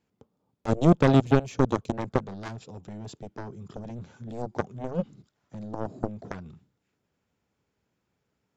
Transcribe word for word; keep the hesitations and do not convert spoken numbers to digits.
A new television show documented the lives of various people, including Liew Geok Leong and Loh Hoong Kwan.